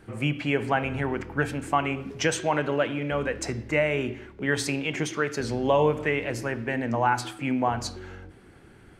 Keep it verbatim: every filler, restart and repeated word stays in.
V P of Lending here with Griffin Funding. Just wanted to let you know that today we are seeing interest rates as low as they've been in the last few months.